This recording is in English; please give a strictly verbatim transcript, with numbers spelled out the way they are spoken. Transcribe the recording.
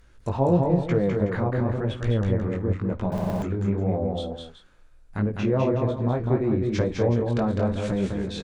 The whole history of the Carboniferous period was written upon gloomy walls, and a geologist might with ease trace all its diverse phases